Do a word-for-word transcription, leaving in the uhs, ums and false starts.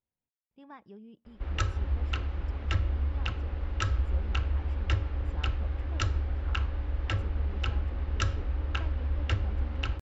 另外，由于一口气喝水会产生利尿作用，所以还是小口彻饮为好。而且不无需要注意的是，在炎热的环境中。